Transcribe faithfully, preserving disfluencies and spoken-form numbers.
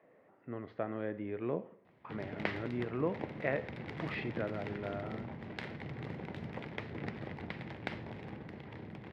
non sta a noi a dirlo, a me almeno a dirlo, è uscita dal...